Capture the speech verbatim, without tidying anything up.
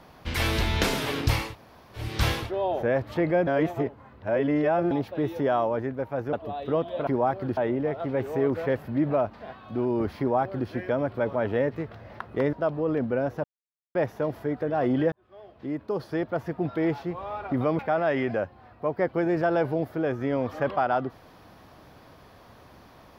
Certo, chegando aí, a Eliana em especial, a gente vai fazer o pronto para o Chihuahua do Ilha, que vai ser o chefe Biba do Chihuahua do Chicama, que vai com a gente. E a gente dá boa lembrança, versão feita na ilha, e torcer para ser com peixe e vamos ficar na ida. Qualquer coisa já levou um filezinho separado.